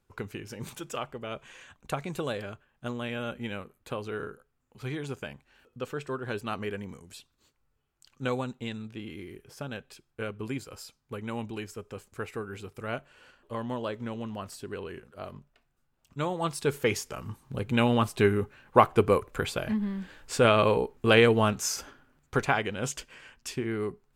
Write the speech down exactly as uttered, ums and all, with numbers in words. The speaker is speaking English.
confusing to talk about. Talking to Leia, and Leia, you know, tells her, so here's the thing. The First Order has not made any moves. No one in the Senate uh, believes us. Like, no one believes that the First Order is a threat, or more like no one wants to really, um, no one wants to face them. Like, no one wants to rock the boat, per se. Mm-hmm. So Leia wants Protagonist to